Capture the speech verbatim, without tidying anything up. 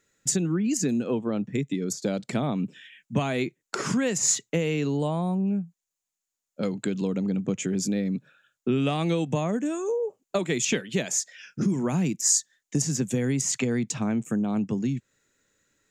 and Reason over on Pathos dot com by Chris A. Long. Oh, good Lord, I'm going to butcher his name. Longobardo? Okay, sure, yes. Who writes, "This is a very scary time for non-believers.